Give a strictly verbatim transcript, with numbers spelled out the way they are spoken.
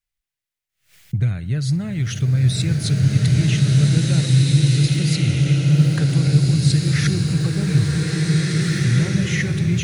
Да, я знаю, что мое сердце будет вечно благодарно ему за спасение, которое он совершил и подарил. Но насчет вечного